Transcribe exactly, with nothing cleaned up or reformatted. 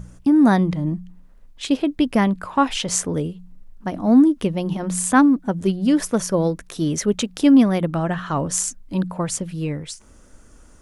In London, she had begun cautiously by only giving him some of the useless old keys which accumulate about a house in course of years.